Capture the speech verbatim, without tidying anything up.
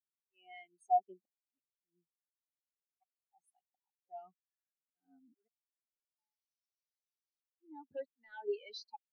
And so I think that's like that. So, um, you know, personality-ish type